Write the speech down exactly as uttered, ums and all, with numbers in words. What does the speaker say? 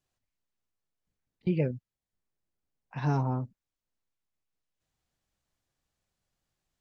ठीक है। हाँ हाँ।